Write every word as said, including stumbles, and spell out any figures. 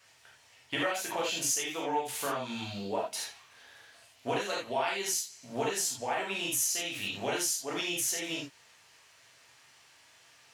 You ever ask the question, save the world from what? What is like, why is, what is, why do we need saving? What is, what do we need saving